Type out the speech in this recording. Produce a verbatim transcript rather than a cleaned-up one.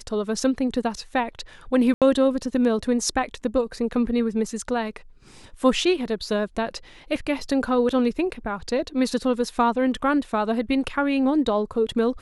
Tulliver something to that effect when he rode over to the mill to inspect the books in company with Missus Glegg, for she had observed that, if Guest and Co would only think about it, Mister Tulliver's father and grandfather had been carrying on Dorlcote Mill